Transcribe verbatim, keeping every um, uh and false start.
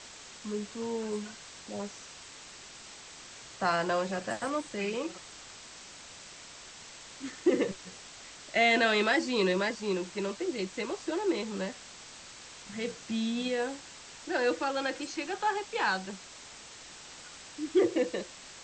Muito. Nossa. Tá, não, já até anotei. É, não, imagino, imagino, porque não tem jeito, você emociona mesmo, né? Arrepia. Não, eu falando aqui, chega, eu tô arrepiada.